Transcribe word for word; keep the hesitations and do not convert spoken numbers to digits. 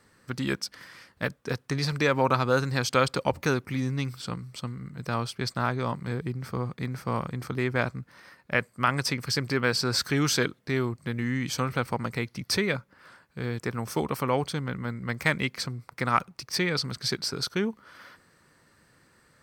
Fordi at, at, at det er ligesom der, hvor der har været den her største opgaveglidning, som, som der også bliver snakket om øh, inden, for, inden, for, inden for lægeverdenen. At mange ting, for eksempel det med at sidde og skrive selv, det er jo den nye sundhedsplatform, man kan ikke diktere. Øh, det er nogle få, der får lov til, men man, man kan ikke som generelt diktere, så man skal selv sidde og skrive.